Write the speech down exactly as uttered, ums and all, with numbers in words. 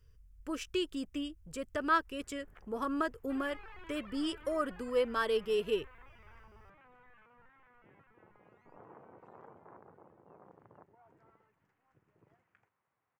पुश्टी कीती जे धमाके च मोहम्मद उमर ते बीह् होर दुए मारे गे हे।